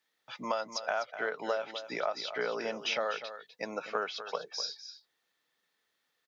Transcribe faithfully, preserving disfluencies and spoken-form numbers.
months after it left the Australian chart in the first place.